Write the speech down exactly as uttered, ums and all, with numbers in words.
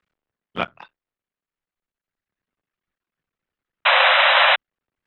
لا.